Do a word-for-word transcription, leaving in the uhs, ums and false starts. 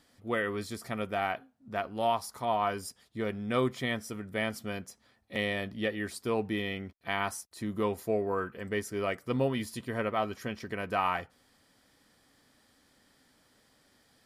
where it was just kind of that that lost cause. You had no chance of advancement, and yet you're still being asked to go forward. And basically, like, the moment you stick your head up out of the trench, you're going to die.